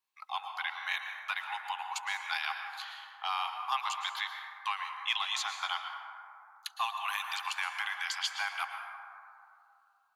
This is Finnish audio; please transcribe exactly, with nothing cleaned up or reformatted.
alun perin mennä, tai niin loppujen lopuksi mennä. Ja ää, Hankosen Petri toimi illan isäntänä. Alkuun heitti semmoista ihan perinteistä stand-up